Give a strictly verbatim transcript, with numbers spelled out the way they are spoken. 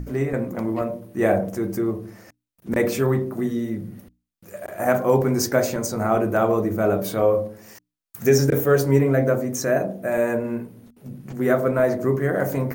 and, and we want yeah to to make sure we we have open discussions on how the DAO will develop. So this is the first meeting, like David said, and we have a nice group here. I think